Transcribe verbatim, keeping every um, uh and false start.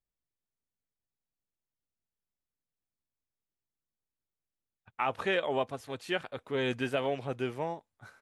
Après, on va pas se mentir, que des avant-bras devant.